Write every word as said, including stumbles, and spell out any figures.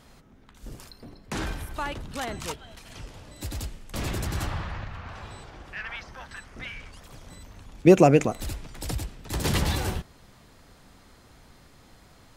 Spike planted. بيطلع بيطلع